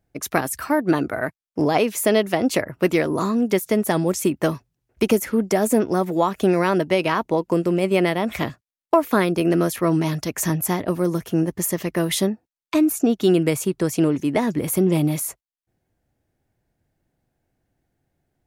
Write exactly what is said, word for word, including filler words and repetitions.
Express card member, life's an adventure with your long-distance amorcito. Because who doesn't love walking around the Big Apple con tu media naranja? Or finding the most romantic sunset overlooking the Pacific Ocean? And sneaking in besitos inolvidables in Venice.